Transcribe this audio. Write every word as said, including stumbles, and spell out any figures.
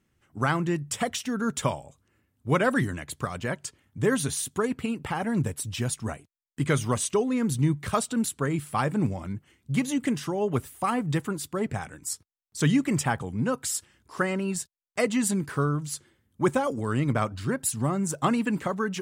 Rounded, textured, or tall, whatever your next project, there's a spray paint pattern that's just right. Because Rust-Oleum's new Custom Spray five in one gives you control with five different spray patterns. So you can tackle nooks, crannies, edges, and curves without worrying about drips, runs, uneven coverage,